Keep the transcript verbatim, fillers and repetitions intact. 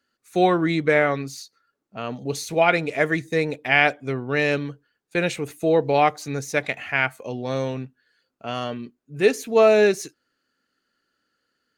four rebounds, um, was swatting everything at the rim, finished with four blocks in the second half alone. Um, this was